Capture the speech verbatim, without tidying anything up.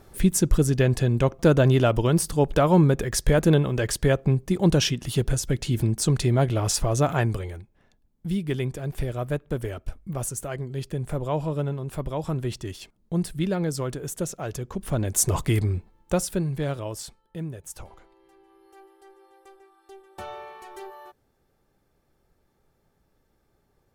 Vizepräsidentin Doktor Daniela Brönstrup darum mit Expertinnen und Experten, die unterschiedliche Perspektiven zum Thema Glasfaser einbringen. Wie gelingt ein fairer Wettbewerb? Was ist eigentlich den Verbraucherinnen und Verbrauchern wichtig? Und wie lange sollte es das alte Kupfernetz noch geben? Das finden wir heraus im Netztalk.